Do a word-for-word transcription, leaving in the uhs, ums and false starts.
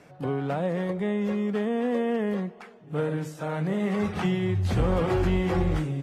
बुलाए गई रे बरसाने की छोरी।